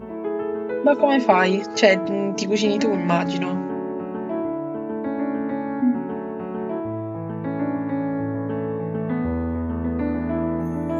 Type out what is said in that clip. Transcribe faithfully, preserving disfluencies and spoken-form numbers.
Ma come fai? Cioè, mm, ti cucini tu, immagino.